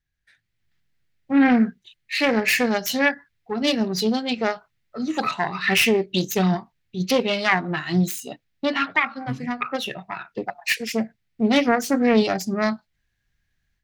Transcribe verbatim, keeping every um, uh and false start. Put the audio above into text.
嗯，是的，是的。其实国内的，我觉得那个呃路考还是比较比这边要难一些，因为它划分的非常科学化，对吧？是不是？你那时候是不是也什么